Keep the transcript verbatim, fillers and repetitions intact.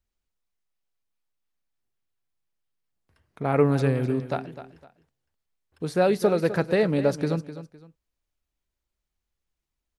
Claro, uno se ve brutal. ¿Usted ha visto las de K T M, las que son